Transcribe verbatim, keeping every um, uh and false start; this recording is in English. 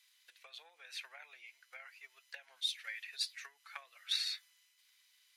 It was always rallying where he would demonstrate his true colors.